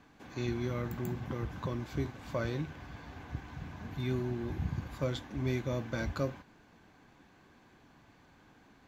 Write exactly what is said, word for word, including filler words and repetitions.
avr-root.config file, you first make a backup